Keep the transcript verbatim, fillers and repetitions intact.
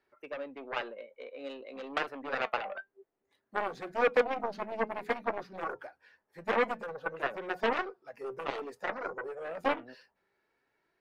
prácticamente igual eh, en, el, en el mal sentido de la palabra. Bueno, el sentido también de un servicio periférico no es uno local. Efectivamente tenemos la administración nacional, la que depende del Estado, del Gobierno de la Nación,